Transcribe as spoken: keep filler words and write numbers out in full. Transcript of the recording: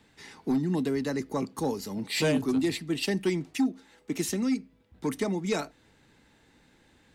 Ognuno deve dare qualcosa, un cinque, certo. un dieci per cento in più, perché se noi portiamo via